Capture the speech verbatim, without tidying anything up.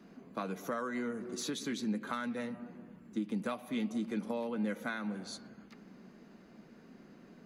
Father Furrier, the sisters in the convent, Deacon Duffy and Deacon Hall and their families,